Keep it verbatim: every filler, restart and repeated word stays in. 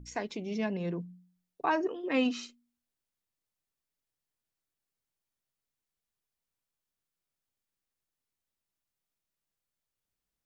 sete de janeiro. Quase um mês.